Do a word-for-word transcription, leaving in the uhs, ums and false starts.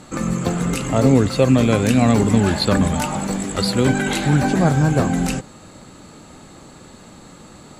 ആരും വിളിച്ചറിഞ്ഞല്ലോ, അല്ലെങ്കിൽ ആണ് ഇവിടുന്ന് വിളിച്ചറിഞ്ഞത്. അസ്ലു വിളിച്ച് പറഞ്ഞല്ലോ.